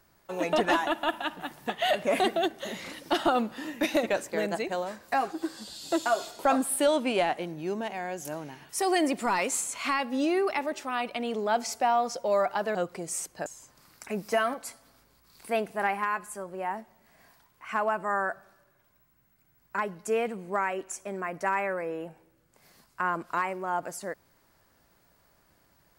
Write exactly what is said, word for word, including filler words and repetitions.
Way to that. Okay. Um, you got scared Lindsay? Of that pillow? Oh. Oh. From oh. Sylvia in Yuma, Arizona. So, Lindsay Price, have you ever tried any love spells or other hocus pocus? I don't think that I have, Sylvia. However, I did write in my diary, um, I love a certain